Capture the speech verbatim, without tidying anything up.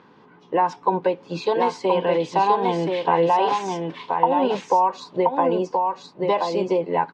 Las competiciones Las se competiciones realizaron en el Palais Unisports de París, versi de la